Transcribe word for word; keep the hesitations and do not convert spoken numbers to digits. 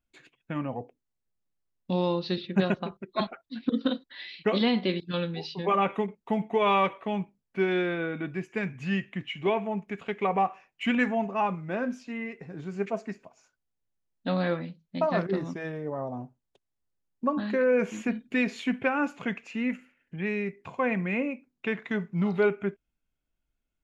C'est en Europe. Oh, c'est super ça. Oh. Il est intelligent, le monsieur. Voilà, comme, comme quoi, quand euh, le destin dit que tu dois vendre tes trucs là-bas, tu les vendras même si je ne sais pas ce qui se passe. Oui, oui, Ah, oui, exactement. c'est... ouais, voilà. Donc, Ouais. euh, Mhm. c'était super instructif. J'ai trop aimé. Quelques nouvelles petites